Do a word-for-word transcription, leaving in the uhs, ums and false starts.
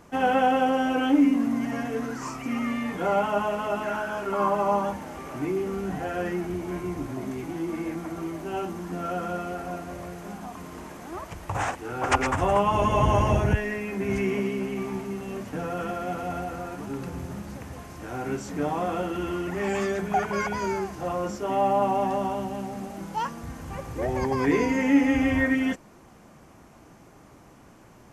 Skall never tas av och evigt